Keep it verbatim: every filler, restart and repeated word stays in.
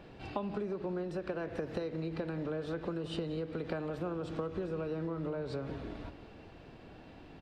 Ompli documents de caràcter tècnic en anglès reconeixent i aplicant les normes pròpies de la llengua anglesa.